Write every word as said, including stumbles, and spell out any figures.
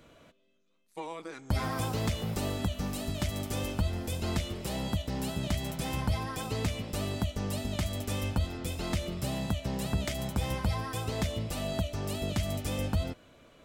Falling down.